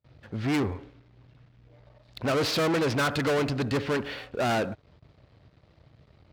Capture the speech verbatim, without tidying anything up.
view. Now, this sermon is not to go into the different uh,